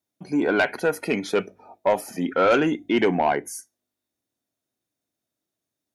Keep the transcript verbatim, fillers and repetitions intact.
The elective kingship of the early Edomites.